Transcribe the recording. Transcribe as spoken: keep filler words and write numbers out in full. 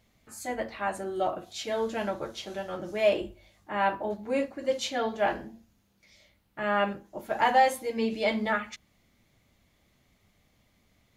so that has a lot of children or got children on the way, um, or work with the children. Um, or for others, there may be a natural